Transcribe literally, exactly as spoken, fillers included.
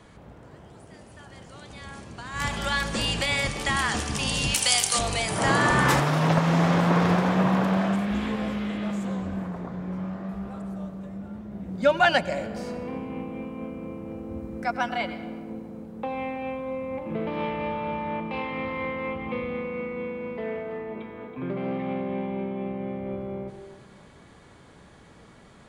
Senza vergogna parlo a libertarmi per comenzar. I on van aquests? Cap enrere.